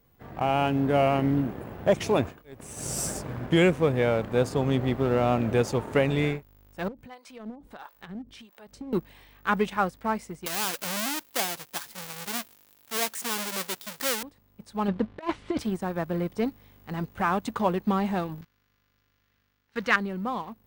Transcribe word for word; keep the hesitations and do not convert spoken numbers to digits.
and um, excellent. It's beautiful here. There's so many people around. They're so friendly. So plenty on offer and cheaper too. Average house prices here are only a third of that in London. For ex-Londoner Vicky Gould, it's one of the best cities I've ever lived in, and I'm proud to call it my home. For Daniel Marr,